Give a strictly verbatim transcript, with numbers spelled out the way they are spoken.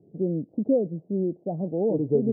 좀 지켜주십사 하고 우리